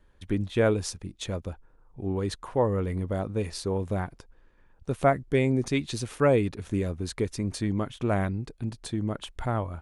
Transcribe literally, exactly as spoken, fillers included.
been jealous of each other, always quarrelling about this or that. The fact being that each is afraid of the others getting too much land and too much power.